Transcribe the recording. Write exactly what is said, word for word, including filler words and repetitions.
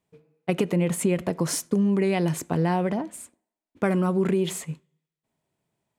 hay que tener cierta costumbre a las palabras para no aburrirse.